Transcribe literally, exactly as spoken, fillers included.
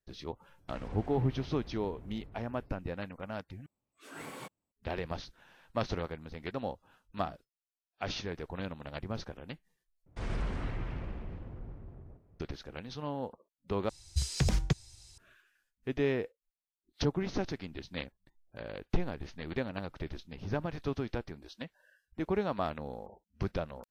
ですよ。あの、歩行扶助装置を見誤ったんではないのかなというふうにられます。まあ、それはわかりませんけども、まあ、足調べでこのようなものがありますからね。どうですからね、その動画。で、直立したときにですね、えー、手がですね、腕が長くてですね、膝まで届いたっていうんですね。で、これが、まあ、あの、ブッダの